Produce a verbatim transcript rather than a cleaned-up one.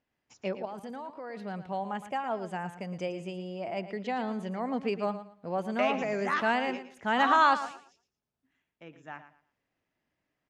It wasn't awkward when Paul Mescal was asking Daisy Edgar Jones and normal people. It wasn't awkward. Exactly. It was kind of, kind of hot. Exactly.